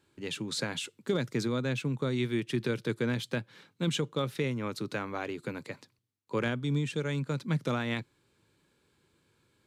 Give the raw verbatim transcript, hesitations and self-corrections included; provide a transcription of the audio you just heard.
Egyes úszás. Következő adásunkkal jövő csütörtökön este, nem sokkal fél nyolc után várjuk Önöket. Korábbi műsorainkat megtalálják